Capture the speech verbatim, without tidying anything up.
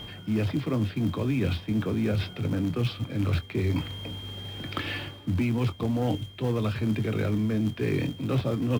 Y así fueron cinco días, cinco días tremendos en los que vimos como toda la gente que realmente no, no,